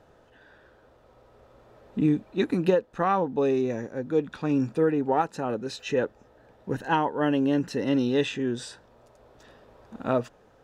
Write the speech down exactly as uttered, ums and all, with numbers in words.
You, you can get probably a, a good clean thirty watts out of this chip without running into any issues of